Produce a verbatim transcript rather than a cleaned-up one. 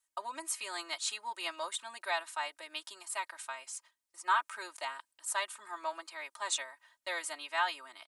A woman's feeling that she will be emotionally gratified by making a sacrifice does not prove that, aside from her momentary pleasure, there is any value in it.